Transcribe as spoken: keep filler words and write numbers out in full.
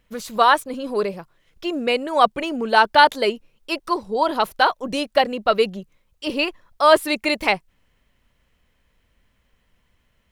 ਵਿਸ਼ਵਾਸ ਨਹੀਂ ਹੋ ਰਿਹਾ ਕੀ ਮੈਨੂੰ ਆਪਣੀ ਮੁਲਾਕਾਤ ਲਈ ਇੱਕ ਹੋਰ ਹਫ਼ਤਾ ਉਡੀਕ ਕਰਨੀ ਪਵੇਗੀ। ਇਹ ਅਸਵੀਕ੍ਰਿਤ ਹੈ।